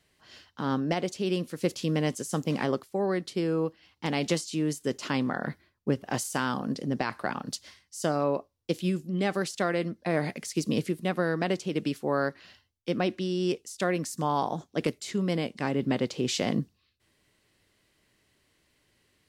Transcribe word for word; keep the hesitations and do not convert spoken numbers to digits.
Um, meditating for fifteen minutes is something I look forward to, and I just use the timer with a sound in the background. So if you've never started, or excuse me, if you've never meditated before, it might be starting small, like a two-minute guided meditation.